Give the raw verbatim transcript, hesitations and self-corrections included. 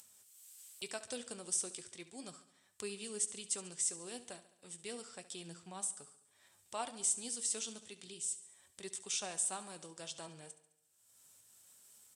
И как только на высоких трибунах появилось три темных силуэта в белых хоккейных масках, парни снизу все же напряглись, предвкушая самое долгожданное.